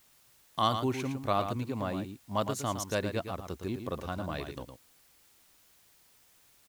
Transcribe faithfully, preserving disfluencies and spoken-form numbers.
ആഘോഷം പ്രാഥമികമായി മത സാംസ്കാരിക അർത്ഥത്തിൽ പ്രധാനമായിരുന്നു.